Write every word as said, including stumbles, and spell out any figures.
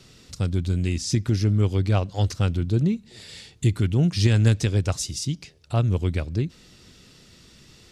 en train de donner, c'est que je me regarde en train de donner et que donc j'ai un intérêt narcissique à me regarder